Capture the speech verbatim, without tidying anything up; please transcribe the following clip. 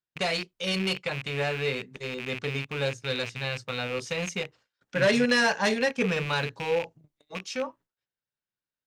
hay N cantidad de, de, de películas relacionadas con la docencia, pero hay una, hay una que me marcó mucho,